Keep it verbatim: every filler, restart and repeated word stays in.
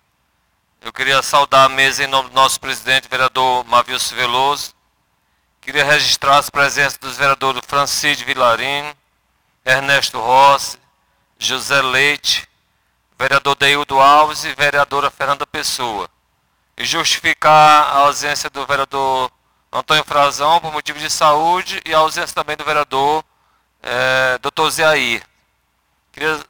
Eu queria saudar a mesa em nome do nosso presidente, vereador Mavilson Veloso. Queria registrar as presenças dos vereadores Francide Vilarino, Ernesto Rossi, José Leite, vereador Deildo Alves e vereadora Fernanda Pessoa. E justificar a ausência do vereador Antônio Frazão por motivo de saúde e a ausência também do vereador é, doutor Zé Air. Queria